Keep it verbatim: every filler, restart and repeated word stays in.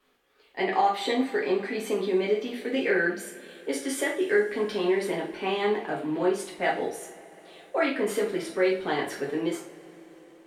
An option for increasing humidity for the herbs is to set the herb containers in a pan of moist pebbles, or you can simply spray plants with a mist